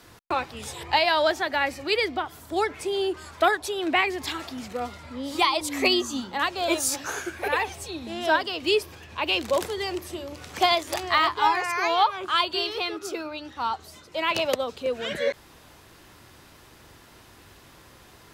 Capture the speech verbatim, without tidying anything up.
Takis. Hey, yo, what's up, guys? We just bought fourteen, thirteen bags of Takis, bro. Yeah, it's crazy. And I gave, it's crazy. I, so I gave these, I gave both of them two. Because yeah, at our school, I gave him two ring pops. And I gave a little kid one, too.